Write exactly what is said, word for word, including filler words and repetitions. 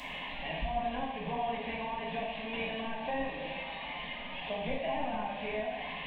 And far enough to go only take all the jumps from me and my family. So get the hell out of here.